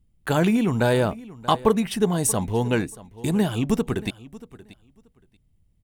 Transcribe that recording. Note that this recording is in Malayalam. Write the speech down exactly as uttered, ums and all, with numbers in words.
കളിയിലുണ്ടായ അപ്രതീക്ഷിതമായ സംഭവങ്ങൾ എന്നെ അത്ഭുതപ്പെടുത്തി.